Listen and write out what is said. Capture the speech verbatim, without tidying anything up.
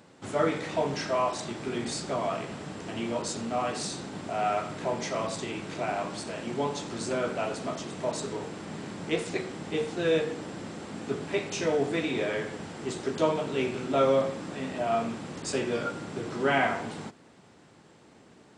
Very contrasty blue sky, and you've got some nice uh, contrasty clouds there. You want to preserve that as much as possible. If the, if the, the picture or video is predominantly the lower, um, say the, the ground,